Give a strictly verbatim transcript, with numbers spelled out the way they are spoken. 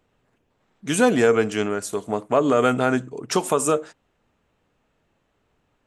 Güzel ya bence üniversite okumak. Vallahi ben hani çok fazla